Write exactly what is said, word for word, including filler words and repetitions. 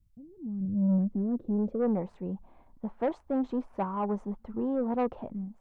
In the morning, when Marcella came to the nursery, the first thing she saw was the three little kittens.